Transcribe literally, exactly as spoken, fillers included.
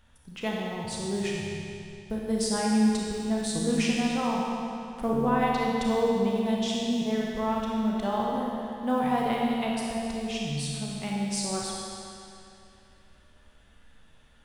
the general solution. But this I knew to be no solution at all, for Wyatt had told me that she neither brought him a dollar, nor had any expectations from any source